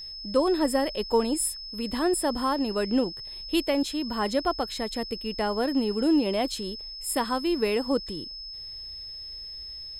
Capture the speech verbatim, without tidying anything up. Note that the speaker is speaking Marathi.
दोन हजार एकोणीस विधानसभा निवडणूक ही त्यांची भाजप पक्षाच्या तिकिटावर निवडून येण्याची सहावी वेळ होती.